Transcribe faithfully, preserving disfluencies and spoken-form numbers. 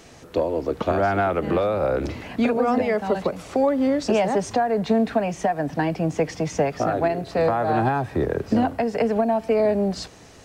All of the classes. Ran out of blood. You were on the air for what, four years? Is yes, that? It started June twenty-seventh, nineteen sixty-six. Five, it went to, five uh, and a half years. No, it, it went off the air in